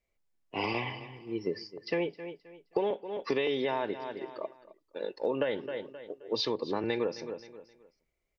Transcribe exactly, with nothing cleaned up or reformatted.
ええ、いいですね。ちなみに、このプレイヤー歴っていうか、えーと、オンラインのおお仕事何年ぐらいするんですか？